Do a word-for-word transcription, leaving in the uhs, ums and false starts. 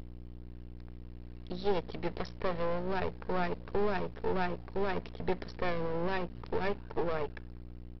Я тебе поставила лайк, лайк, лайк, лайк, лайк. Тебе поставила лайк, лайк, лайк.